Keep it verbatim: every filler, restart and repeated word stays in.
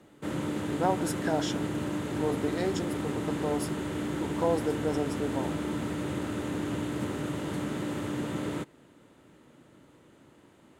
Without discussion, it was the agents provocateurs who caused the present revolt.